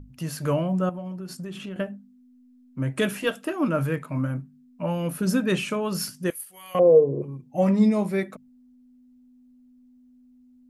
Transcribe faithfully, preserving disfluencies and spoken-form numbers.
dix secondes avant de se déchirer. Mais quelle fierté on avait quand même. On faisait des choses, des fois, euh, on innovait.